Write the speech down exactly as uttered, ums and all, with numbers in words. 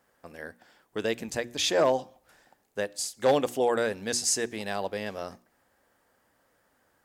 on there where they can take the shell that's going to Florida and Mississippi and Alabama